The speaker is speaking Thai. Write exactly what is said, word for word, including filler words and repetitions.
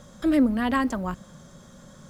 ทำไมมึงหน้าด้านจังวะ